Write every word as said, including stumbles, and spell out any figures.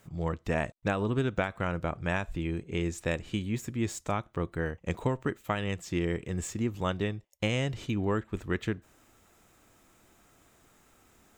more debt. Now, a little bit of background about Matthew is that he used to be a stockbroker and corporate financier in the city of London, and he worked with Richard